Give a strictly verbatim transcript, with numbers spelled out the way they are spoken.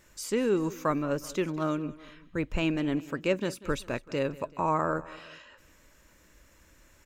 Sue, from a student loan repayment and forgiveness perspective, are